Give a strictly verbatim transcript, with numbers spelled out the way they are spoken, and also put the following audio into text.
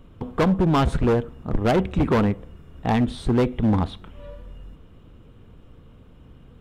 Come to mask layer, right click on it and select mask.